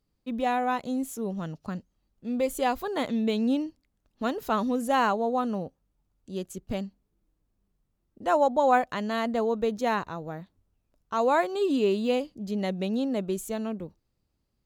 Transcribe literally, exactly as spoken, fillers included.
biara nsiw hɔn kwan. Mbesiafo na mbenyin hɔn fahodzi a wɔwɔ no yɛ tipɛn. Dɛ wɔbɔwar anaa dɛ wobegyaa awar. Awar ne yieyɛ gyina benyin na besia no do.